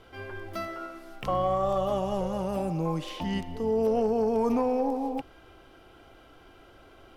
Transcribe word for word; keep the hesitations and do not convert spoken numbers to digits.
あの人の